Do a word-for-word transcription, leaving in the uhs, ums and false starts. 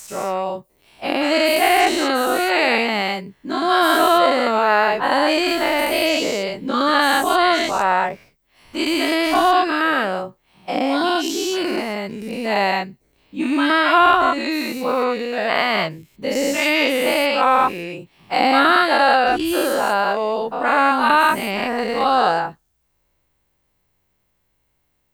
So, and no validation, no work. This is normal, and even then, you might do for them the same thing, and a piece of